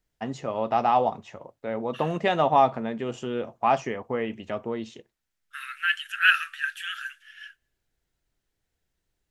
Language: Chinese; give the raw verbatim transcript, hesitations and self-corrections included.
篮球，打打网球。对，我冬天的话，可能就是滑雪会比较多一些。啊，那你的爱好比较均衡。